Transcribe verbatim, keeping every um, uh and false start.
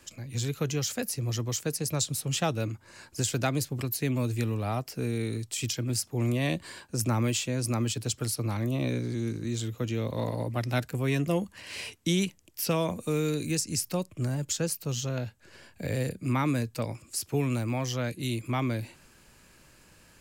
Jeżeli chodzi o Szwecję, może, bo Szwecja jest naszym sąsiadem. Ze Szwedami współpracujemy od wielu lat, yy, ćwiczymy wspólnie, znamy się, znamy się też personalnie, yy, jeżeli chodzi o, o marynarkę wojenną. I co yy, jest istotne, przez to, że yy, mamy to wspólne morze i mamy